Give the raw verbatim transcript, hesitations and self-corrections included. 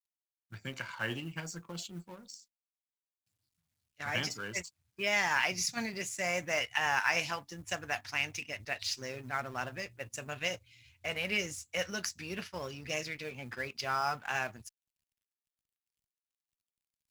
I think Heidi has a question for us. Yeah, I just, raised. yeah, I just wanted to say that uh, I helped in some of that planting at Dutch Slough, not a lot of it, but some of it. And it is, it looks beautiful. You guys are doing a great job. Um, it's